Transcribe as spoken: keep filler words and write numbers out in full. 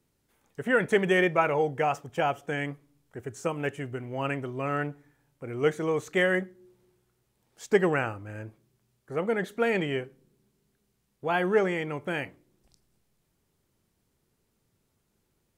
If you're intimidated by the whole gospel chops thing, if it's something that you've been wanting to learn, but it looks a little scary, stick around, man, because I'm going to explain to you why it really ain't no thing.